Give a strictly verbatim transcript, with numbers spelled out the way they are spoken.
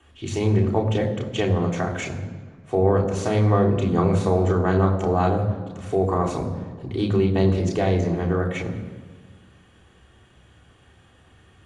She seemed an object of general attraction, for at the same moment a young soldier ran up the ladder to the forecastle and eagerly bent his gaze in her direction.